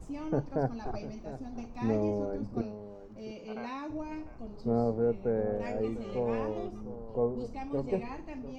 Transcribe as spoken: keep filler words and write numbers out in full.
otros con la pavimentación de calles, no, otros con eh, el agua, con sus no, fíjate, eh, tanques elevados. Con, con, buscamos llegar que... también